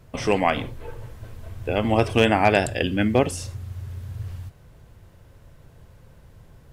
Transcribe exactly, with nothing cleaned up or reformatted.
مشروع معين. تمام. وهدخل هنا على الممبرز